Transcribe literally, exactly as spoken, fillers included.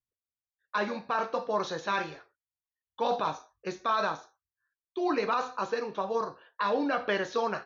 Hay un parto por cesárea. Copas, espadas. Tú le vas a hacer un favor a una persona